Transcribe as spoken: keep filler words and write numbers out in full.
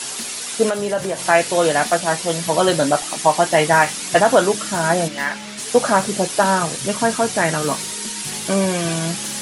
คือมันมีระเบียบตายตัวอยู่แล้วประชาชนเขาก็เลยเหมือนแบบพอเข้าใจได้แต่ถ้าเกิดลูกค้าอย่างเงี้ยลูกค้าคือพระเจ้าไม่ค่อยเข้าใจเราหรอกอืม